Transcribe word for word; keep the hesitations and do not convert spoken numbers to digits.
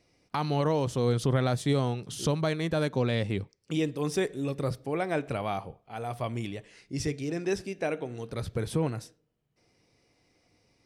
amoroso en su relación son vainitas de colegio. Y entonces lo traspolan al trabajo, a la familia, y se quieren desquitar con otras personas.